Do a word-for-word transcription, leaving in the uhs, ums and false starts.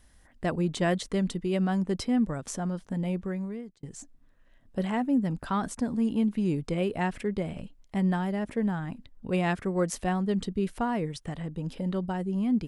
that we judged them to be among the timber of some of the neighboring ridges. But having them constantly in view day after day, and night after night, we afterwards found them to be fires that had been kindled by the Indians.